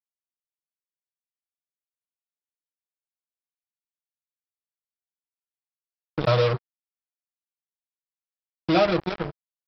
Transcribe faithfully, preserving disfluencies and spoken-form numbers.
Claro, claro, claro.